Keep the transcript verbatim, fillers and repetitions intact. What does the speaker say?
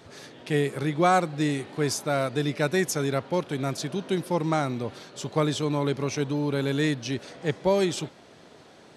che riguardi questa delicatezza di rapporto, innanzitutto informando su quali sono le procedure, le leggi e poi su